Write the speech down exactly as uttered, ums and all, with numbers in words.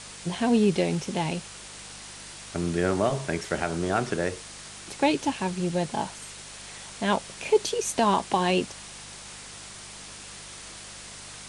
How are you doing today? I'm doing well. Thanks for having me on today. It's great to have you with us. Now, could you start by